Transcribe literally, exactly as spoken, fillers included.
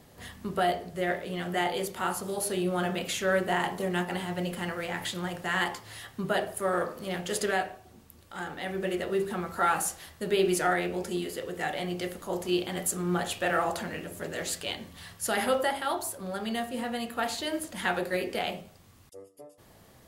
but there, you know, that is possible, so you want to make sure that they're not going to have any kind of reaction like that. But for, you know, just about um, everybody that we've come across, the babies are able to use it without any difficulty, and it's a much better alternative for their skin. So I hope that helps, and let me know if you have any questions. Have a great day.